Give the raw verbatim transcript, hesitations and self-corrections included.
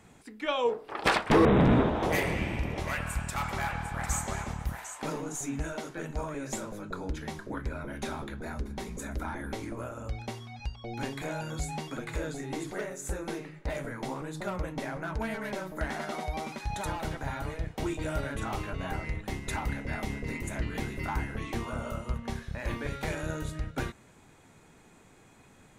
Let's go! Let's talk about wrestling. Pull a seat up and pour yourself a cold drink. We're gonna talk about the things that fire you up. Because, because it is wrestling. Everyone is coming down, not wearing a frown. Talk about it, we gonna talk about it. Talk about the things that really fire you up. And because, but